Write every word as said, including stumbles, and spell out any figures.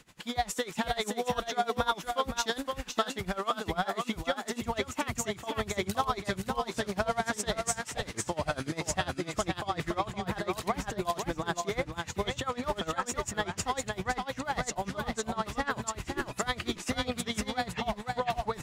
Essex had a wardrobe malfunction, smashing her underwear as she jumped into a taxi following a night of flaunting her assets. Before her mishap, the twenty-five-year-old, who had a breast enlargement last year, was showing off her assets in a tight red dress on London Night Out. Frankie teamed the red hot frock with